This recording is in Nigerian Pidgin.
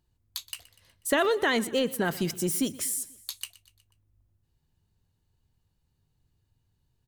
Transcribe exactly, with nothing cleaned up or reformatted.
seven times eight na fifty-six.